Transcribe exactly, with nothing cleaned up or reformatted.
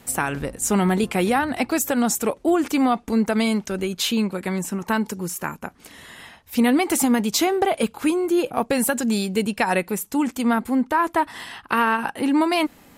Salve, sono Malika Ayane e questo è il nostro ultimo appuntamento dei cinque che mi sono tanto gustata. Finalmente siamo a dicembre e quindi ho pensato di dedicare quest'ultima puntata al momento